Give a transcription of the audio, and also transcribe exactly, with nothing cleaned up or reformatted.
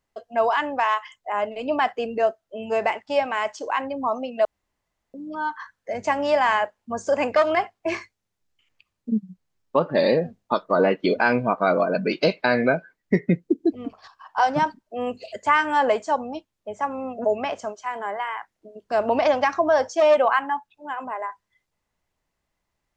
nấu ăn, và à, nếu như mà tìm được người bạn kia mà chịu ăn những món mình nấu cũng uh, Trang nghĩ là một sự thành công đấy. Có thể hoặc gọi là chịu ăn hoặc là gọi là bị ép ăn đó. Ừ. Ờ nhá, Trang lấy chồng ấy, thế xong bố mẹ chồng Trang nói là bố mẹ chồng Trang không bao giờ chê đồ ăn đâu, lúc nào cũng bảo là